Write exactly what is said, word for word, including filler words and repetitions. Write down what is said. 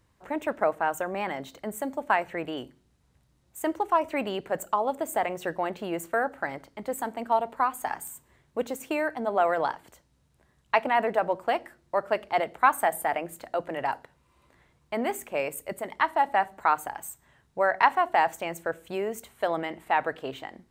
Printer profiles are managed in Simplify three D. Simplify three D puts all of the settings you're going to use for a print into something called a process, which is here in the lower left. I can either double-click or click Edit Process Settings to open it up. In this case, it's an F F F process, where F F F stands for Fused Filament Fabrication.